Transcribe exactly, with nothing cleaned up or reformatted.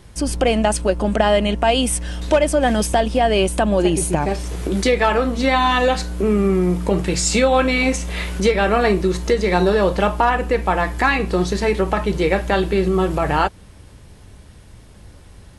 Sus prendas fue comprada en el país, por eso la nostalgia de esta modista. Llegaron ya las mmm, confecciones, llegaron a la industria llegando de otra parte para acá, entonces hay ropa que llega tal vez más barata.